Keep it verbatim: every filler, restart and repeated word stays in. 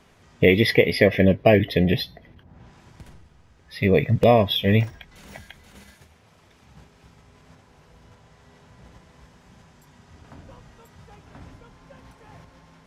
Yeah, you just get yourself in a boat and just see what you can blast, really.